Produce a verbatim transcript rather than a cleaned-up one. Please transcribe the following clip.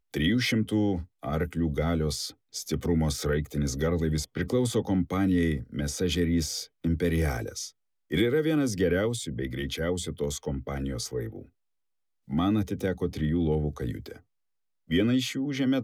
trijų šimtų arklių galios stiprumo sraigtinis garlaivis priklauso kompanijai Messageries Imperiales ir yra vienas geriausių bei greičiausių tos kompanijos laivų. Man atiteko trijų lovų kajutė. Viena iš jų užėmė